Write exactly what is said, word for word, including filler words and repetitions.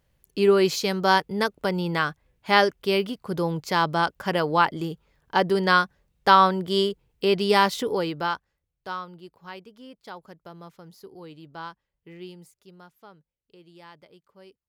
ꯏꯔꯣꯏꯁꯦꯝꯕ ꯅꯛꯄꯅꯤꯅ ꯍꯦꯜꯊ ꯀꯦꯔꯒꯤ ꯈꯨꯗꯣꯡꯆꯥꯕ ꯈꯔ ꯋꯥꯠꯂꯤ, ꯑꯗꯨꯅ ꯇꯥꯎꯟꯒꯤ ꯑꯦꯔꯤꯌꯥꯁꯨ ꯑꯣꯏꯕ, ꯇꯥꯎꯟꯒꯤ ꯈ꯭ꯋꯥꯏꯗꯒꯤ ꯆꯥꯎꯈꯠꯄ ꯃꯐꯝꯁꯨ ꯑꯣꯏꯔꯤꯕ ꯔꯤꯝꯁꯀꯤ ꯃꯐꯝ ꯑꯦꯔꯤꯌꯥꯗ ꯑꯩꯈꯣꯏ